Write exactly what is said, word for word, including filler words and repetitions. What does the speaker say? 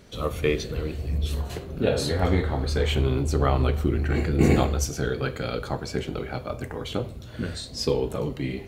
our face and everything. So. Yes, you're having a conversation and it's around like food and drink, and it's not necessarily like a conversation that we have at the doorstep. Yes. So that would be